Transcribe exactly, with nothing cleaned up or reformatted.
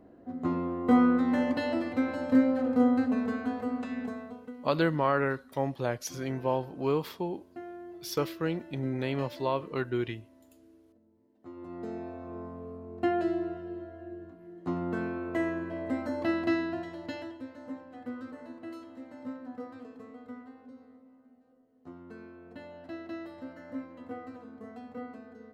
Other martyr complexes involve willful suffering in the name of love or duty.